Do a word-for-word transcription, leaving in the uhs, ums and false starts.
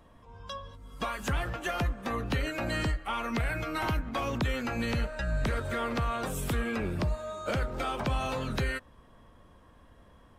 Бачать грудины, армен над балдины. Детка на стиль, это балдин.